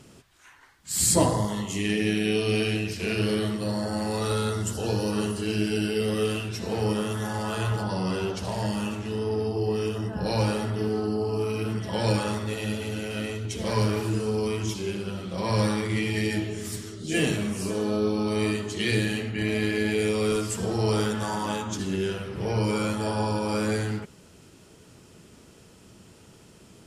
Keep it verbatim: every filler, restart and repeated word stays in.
上界人权当人传界人传来来长久人判度人传年教育现代人人所鉴别传来鉴传来